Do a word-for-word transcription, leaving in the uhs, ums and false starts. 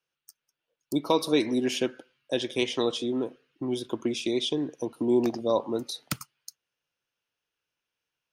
We cultivate leadership, educational achievement, music appreciation, and community development.